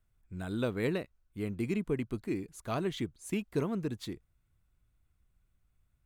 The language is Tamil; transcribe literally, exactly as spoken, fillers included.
நல்ல வேளை, என் டிகிரி படிப்புக்கு ஸ்காலர்ஷிப் சீக்கிரம் வந்துருச்சு.